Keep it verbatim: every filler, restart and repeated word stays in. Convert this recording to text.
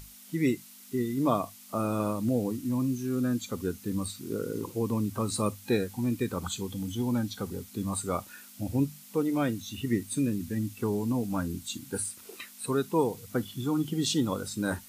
日々、えー、今あもうよんじゅうねん近くやっています、えー、報道に携わってコメンテーターの仕事もじゅうごねん近くやっていますが、もう本当に毎日日々常に勉強の毎日です。それとやっぱり非常に厳しいのはですね、